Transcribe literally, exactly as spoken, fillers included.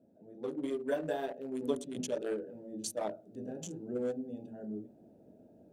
And we looked, we had read that, and we looked at each other, and we just thought, did that just ruin the entire movie?